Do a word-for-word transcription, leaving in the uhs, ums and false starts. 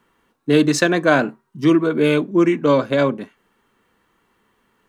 Leydi Senegal julɓe ɓe ɓuri ɗo hewde.